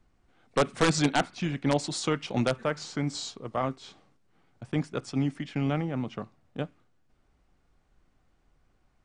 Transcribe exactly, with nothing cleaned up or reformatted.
But for instance, in Aptitude, you can also search on that text since about, I think that's a new feature in Lenny, I'm not sure. Yeah?